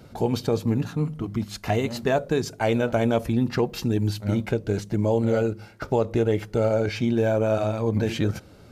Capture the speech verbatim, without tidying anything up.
kommst aus München, du bist Sky-Experte, ist einer deiner vielen Jobs neben Speaker, ja. Testimonial, Sportdirektor, Skilehrer und